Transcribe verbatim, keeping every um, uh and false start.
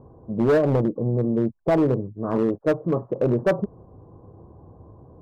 بيعمل ان اللي يتكلم مع الكاستمر الكاستمر